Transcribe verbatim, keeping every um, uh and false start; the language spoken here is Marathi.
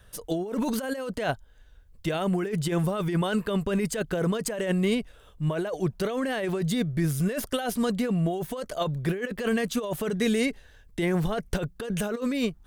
ओव्हरबुक झाल्या होत्या. त्यामुळे जेव्हा विमान कंपनीच्या कर्मचाऱ्यांनी मला उतरवण्याऐवजी बिझनेस क्लासमध्ये मोफत अपग्रेड करण्याची ऑफर दिली तेव्हा थक्कच झालो मी.